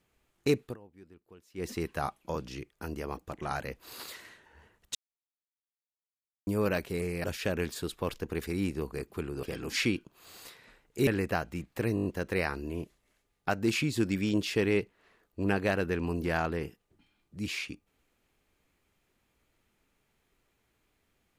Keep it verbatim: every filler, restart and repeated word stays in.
e proprio del qualsiasi età. Oggi andiamo a parlare signora che lasciare il suo sport preferito, che è quello che è lo sci, e all'età di trentatré anni ha deciso di vincere una gara del mondiale di sci.